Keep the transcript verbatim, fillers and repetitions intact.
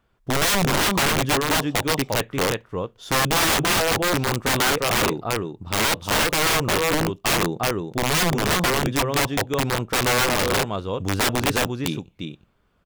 শক্তিৰ ক্ষেত্ৰত ছৌদি আৰবৰ মন্ত্ৰালয় আৰু ভাৰত চৰকাৰৰ আৰু পুনৰ পুনৰুজ্জীৱনযোগ্য মন্ত্ৰালয়ৰ মাজত বুজাবুজি চুক্তি